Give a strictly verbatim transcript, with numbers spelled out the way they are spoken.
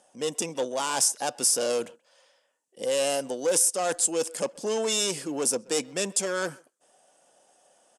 minting the last episode. And the list starts with Kaplooey, who was a big minter.